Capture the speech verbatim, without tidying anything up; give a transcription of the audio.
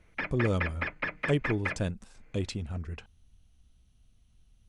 Palermo, April the tenth, eighteen hundred.